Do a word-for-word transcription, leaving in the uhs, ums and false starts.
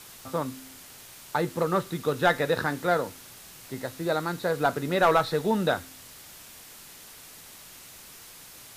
Hay pronósticos ya que dejan claro que Castilla-La Mancha es la primera o la segunda